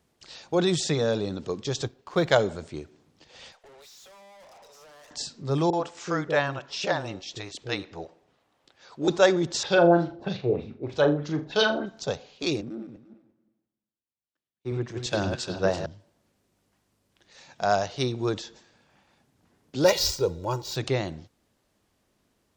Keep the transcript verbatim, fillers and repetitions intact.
What do you see early in the book? Just a quick overview. We saw that the Lord threw down a challenge to his people. Would they return to him? If they would return to him, he would return to them. Uh, he would bless them once again.